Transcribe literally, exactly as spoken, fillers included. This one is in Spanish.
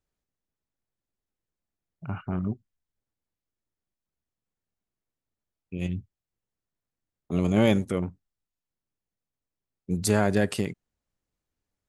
Ajá, ok. ¿Algún evento? Ya, ya que,